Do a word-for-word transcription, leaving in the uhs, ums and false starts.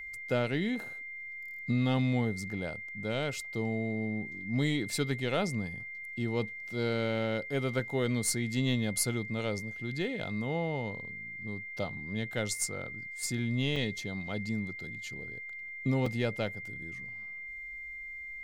Во-вторых, на мой взгляд, да, что мы все-таки разные. И вот э, это такое, ну, соединение абсолютно разных людей, оно, ну, там, мне кажется, сильнее, чем один в итоге человек. Ну, вот я так это вижу.